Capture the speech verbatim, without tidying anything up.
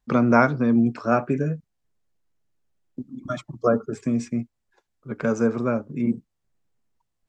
para andar, é muito rápida e mais complexa, sim, sim. Por acaso é verdade. E